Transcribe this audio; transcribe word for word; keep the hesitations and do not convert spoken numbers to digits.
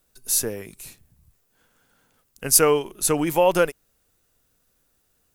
sake. And so, so we've all done